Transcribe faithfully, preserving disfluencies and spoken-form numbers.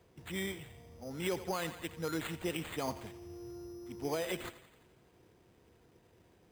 Les ont mis au point une technologie terrifiante qui pourrait...